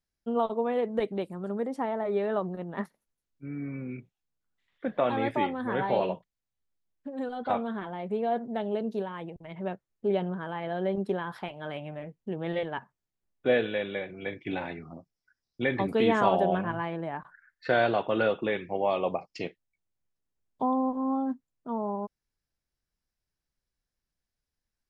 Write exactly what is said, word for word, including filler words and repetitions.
เราก็ไม่ได้เด็กๆอะมันไม่ได้ใช้อะไรเยอะหรอกเงินนะอืมเป็นตอนนี้สิอ่ะแล้วตอนมมันหาลัย ไม่พอหรอก แล้วตอนมหาครับลัยพี่ก็ยังเล่นกีฬาอยู่ไหมแบบเรียนมหาลัยแล้วเล่นกีฬาแข่งอะไรเงี้ยไหมหรือไม่เล่นละเล่นเล่นเล่นเล่นกีฬาอยู่ครับเล่นถึงปีอ๋อก็ยาสองวจนมหาลัยเลยอะใช่เราก็เลิกเล่นเพราะว่าเราบาดเจ็บอ๋ออ๋อ